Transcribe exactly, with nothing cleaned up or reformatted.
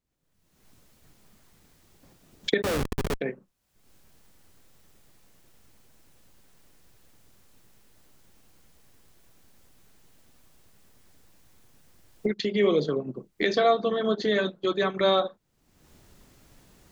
সেটাই সেটাই তুমি ঠিকই বলেছো বন্ধু। এছাড়াও তুমি হচ্ছে যদি আমরা